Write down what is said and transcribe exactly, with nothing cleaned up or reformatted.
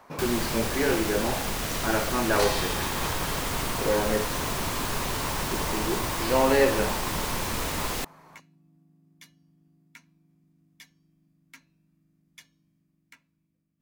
Que nous ferons cuire évidemment à la fin de la recette. On va mettre le frigo. J'enlève